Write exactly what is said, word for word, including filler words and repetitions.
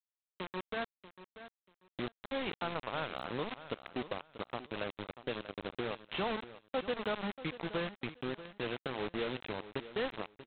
יוצאי העברה הללו תפסו בהצלחה שלהם בסרט המדבר ג'ון, ואתם גם הפיקו והפיצו את סרט הרודי הראשון בצבע.